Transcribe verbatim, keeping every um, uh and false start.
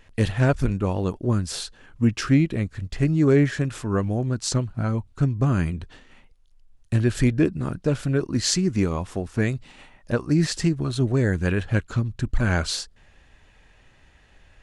It happened all at once. Retreat and continuation for a moment somehow combined. And if he did not definitely see the awful thing, at least he was aware that it had come to pass.